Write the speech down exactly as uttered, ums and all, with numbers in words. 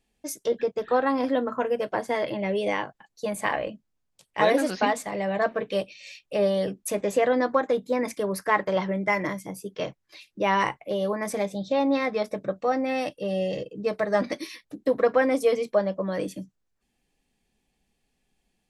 El que te corran es lo mejor que te pasa en la vida, quién sabe. A Bueno, veces eso sí. pasa, la verdad, porque eh, se te cierra una puerta y tienes que buscarte las ventanas, así que ya eh, una se las ingenia, Dios te propone, eh, Dios, perdón, tú propones, Dios dispone, como dicen.